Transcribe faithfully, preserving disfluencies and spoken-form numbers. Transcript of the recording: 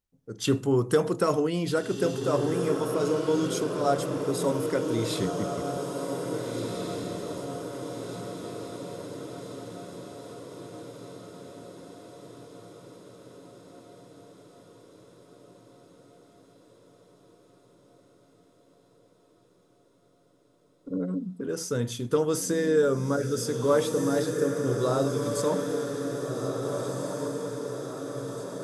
Tipo, o tempo tá ruim, já que o tempo tá ruim, eu vou fazer um bolo de chocolate pro pessoal não ficar triste. Hum, interessante. Então você, mas você gosta mais de tempo nublado do que de sol?